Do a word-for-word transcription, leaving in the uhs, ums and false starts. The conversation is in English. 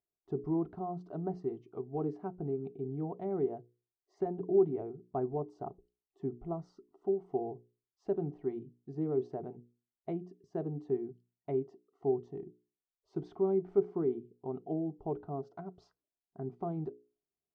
To broadcast a message of what is happening in your area, send audio by WhatsApp to plus four four seven three zero seven eight seven two eight four two. Subscribe for free on all podcast apps and find